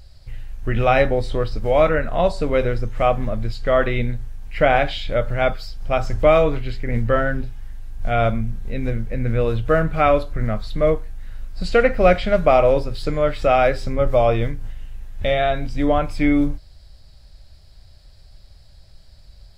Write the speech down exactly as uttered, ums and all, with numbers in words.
reliable source of water, and also where there's the problem of discarding trash, uh, perhaps plastic bottles are just getting burned um, in the in the village burn piles, putting off smoke. So start a collection of bottles of similar size, similar volume, and you want to